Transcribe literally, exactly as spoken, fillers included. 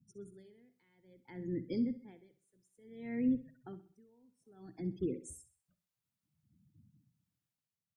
was later added as an independent subsidiary of Duell, Sloan and Pearce.